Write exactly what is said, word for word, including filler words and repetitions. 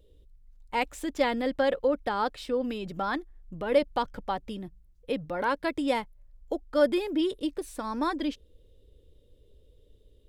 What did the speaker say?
X channel पर ओह् टाक show मेजबान बड़े पक्खपाती न। एह् बड़ा घटिया ऐ। ओह् कदें बी इक सामां द्रिश्टीकोण नेईं रखदे।